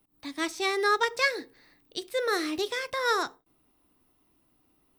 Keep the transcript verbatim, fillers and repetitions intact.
駄菓子屋のおばちゃん、いつもありがとう。